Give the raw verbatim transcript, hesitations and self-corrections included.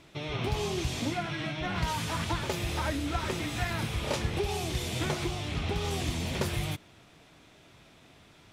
Boom, we're having it now. Are you like it now? Boom, boom, boom.